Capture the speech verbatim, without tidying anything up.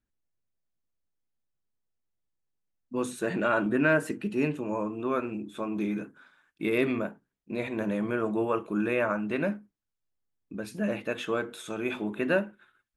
بص، احنا عندنا سكتين في موضوع الفندق ده. يا اما ان احنا نعمله جوه الكلية عندنا، بس ده هيحتاج شوية تصاريح وكده.